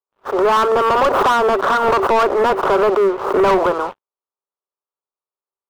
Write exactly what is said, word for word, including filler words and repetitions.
ꯌꯥꯝꯅ ꯃꯃꯨꯠ ꯇꯥꯅ ꯈꯪꯕ ꯄꯣꯠ ꯅꯠꯇ꯭ꯔꯒꯗꯤ ꯂꯧꯒꯅꯨ꯫